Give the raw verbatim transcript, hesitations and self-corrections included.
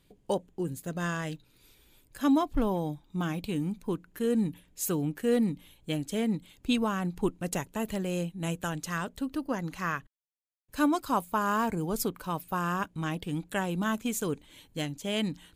อบอุ่นสบายคำว่าโผล่หมายถึงผุดขึ้นสูงขึ้นอย่างเช่นพี่วานผุดมาจากใต้ทะเลในตอนเช้าทุกๆวันค่ะคำว่าขอบฟ้าหรือว่าสุดขอบฟ้าหมายถึงไกลมากที่สุดอย่างเช่น